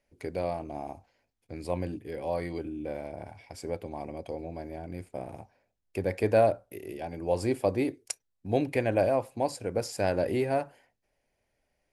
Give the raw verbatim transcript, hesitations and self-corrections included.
كده انا في نظام ال إيه آي والحاسبات ومعلومات عموما يعني. فكده كده يعني الوظيفة دي ممكن الاقيها في مصر، بس هلاقيها